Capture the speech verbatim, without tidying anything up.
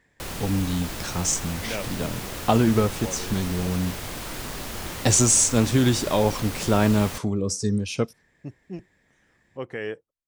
um die krassen Spieler. Alle über vierzig Millionen. Es ist natürlich auch ein kleiner Pool, aus dem wir schöpfen. Okay.